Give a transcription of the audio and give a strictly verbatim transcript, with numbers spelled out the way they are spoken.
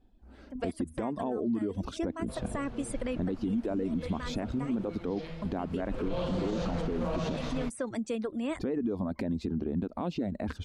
dat je dan al onderdeel van het gesprek kunt zijn. En dat je niet alleen iets mag zeggen, maar dat het ook daadwerkelijk een rol kan spelen. Het tweede deel van erkenning zit erin dat als jij een echt gesprek